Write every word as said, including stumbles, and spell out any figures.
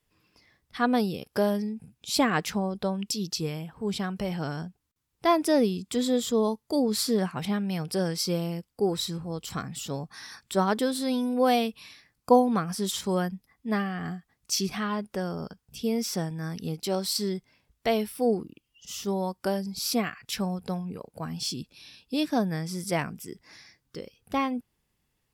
它们也跟夏秋冬季节互相配合，但这里就是说故事好像没有这些故事或传说，主要就是因为勾芒是春，那其他的天神呢，也就是被赋予说跟夏秋冬有关系，也可能是这样子，对。但